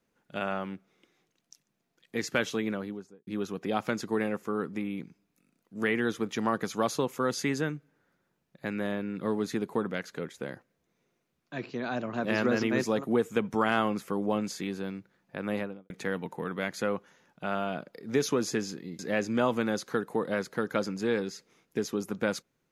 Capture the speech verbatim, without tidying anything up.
Um, especially, you know, he was the, he was with the offensive coordinator for the Raiders with Jamarcus Russell for a season, and then, or was he the quarterback's coach there? I can't. I don't have his resume. And then he was like with the Browns for one season, and they had another terrible quarterback. So uh, this was his, as Melvin as Kirk as Kirk Cousins is. This was the best